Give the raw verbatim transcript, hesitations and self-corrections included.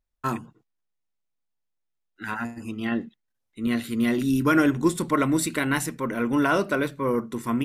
Ah, ah, genial, genial, genial. Y bueno, ¿el gusto por la música nace por algún lado, tal vez por tu familia?